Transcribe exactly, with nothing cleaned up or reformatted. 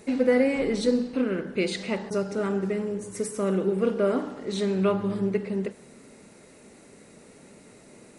بداره جن پر پیش کت زات هم دبن سه سال اووردا جن رابو هندک هندک